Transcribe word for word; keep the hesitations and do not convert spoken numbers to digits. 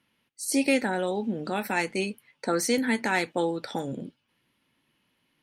司機大佬唔該快啲，頭先喺大埔同